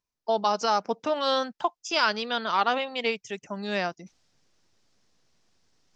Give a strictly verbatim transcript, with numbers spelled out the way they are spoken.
어, 맞아. 보통은 터키 아니면 아랍에미레이트를 경유해야 돼.